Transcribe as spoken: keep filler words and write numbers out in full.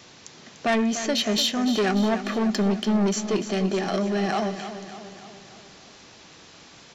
But research has shown they are more prone to making mistakes than they are aware of.